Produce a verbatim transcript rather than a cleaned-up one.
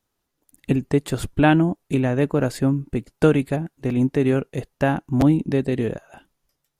El techo es plano y la decoración pictórica del interior está muy deteriorada.